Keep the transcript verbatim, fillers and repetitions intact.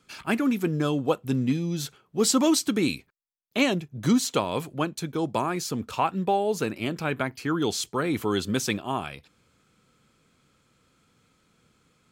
I don't even know what the news was supposed to be. And Gustav went to go buy some cotton balls and antibacterial spray for his missing eye.